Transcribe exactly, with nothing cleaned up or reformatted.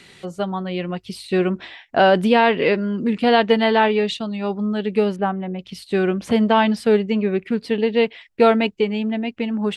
zaman ayırmak istiyorum. Ee, Diğer em, ülkelerde neler yaşanıyor, bunları gözlemlemek istiyorum. Senin de aynı söylediğin gibi kültürleri görmek, deneyimlemek benim